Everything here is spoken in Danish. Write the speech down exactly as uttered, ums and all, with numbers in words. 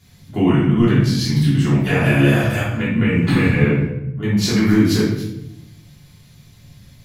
god uddannelsesinstitution. Ja, ja, ja. ja. Men, men, men, øh, men så det blev så